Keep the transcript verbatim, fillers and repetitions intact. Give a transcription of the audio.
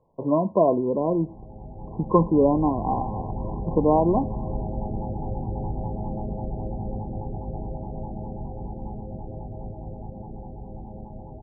¿no? Para liberar y si consideran a, a acelerarla.